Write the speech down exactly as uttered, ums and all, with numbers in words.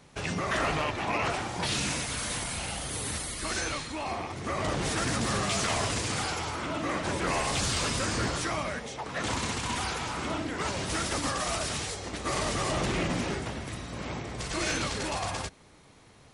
You cannot hide from me. Tornado Claw! Attention charge! Wonderful!